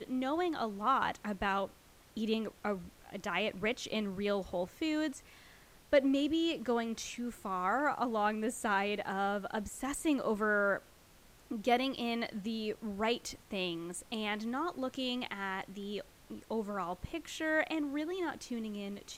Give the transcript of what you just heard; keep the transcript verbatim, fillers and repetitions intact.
knowing a lot about eating a, a diet rich in real whole foods, but maybe going too far along the side of obsessing over getting in the right things and not looking at the overall picture and really not tuning in